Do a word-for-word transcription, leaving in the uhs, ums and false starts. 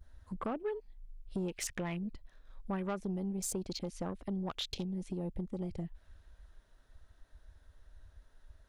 "Godwin?" he exclaimed, while Rosamond reseated herself and watched him as he opened the letter.